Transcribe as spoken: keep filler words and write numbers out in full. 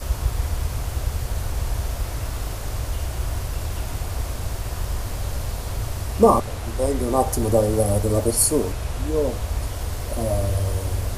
Ma dipende un attimo dal- dalla persona. Io eh,